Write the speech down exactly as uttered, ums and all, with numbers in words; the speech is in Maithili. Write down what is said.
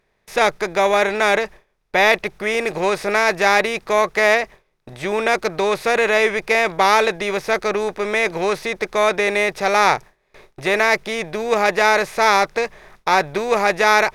सक गवर्नर पैट क्विन घोषणा जारी कऽ कए जूनक दोसर रविकेँ बाल दिवसक रूपमे घोषित कऽ देने छलाह, जेना कि दू हजार सात आ दू हजार